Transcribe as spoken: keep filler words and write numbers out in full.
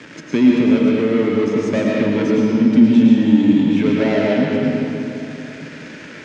Feito, né? Porque você sabe que eu gosto muito de jogar, né?